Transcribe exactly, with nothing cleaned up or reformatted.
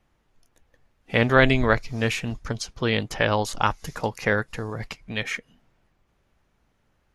Handwriting recognition principally entails optical character recognition.